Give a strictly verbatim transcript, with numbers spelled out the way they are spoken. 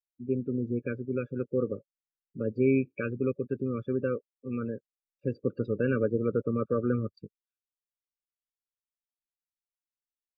দিন তুমি যে কাজগুলো আসলে করবা বা যেই কাজগুলো করতে তুমি অসুবিধা মানে ফেস করতেছো, তাই না? বা যেগুলোতে তোমার প্রবলেম হচ্ছে।